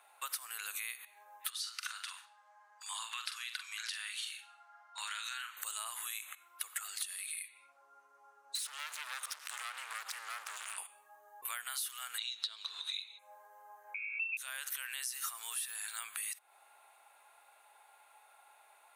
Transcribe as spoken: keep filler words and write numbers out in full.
मोहब्बत होने लगे तो सदका दो, मोहब्बत हुई तो मिल जाएगी और अगर बला हुई तो टल जाएगी। सुलह के वक्त पुरानी बातें ना दोहराओ, वरना सुलह नहीं जंग होगी। शिकायत करने से खामोश रहना बेहतर।